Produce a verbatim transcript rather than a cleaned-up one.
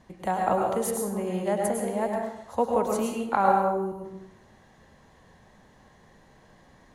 eta hauteskunde eratzaileak jo portzi hau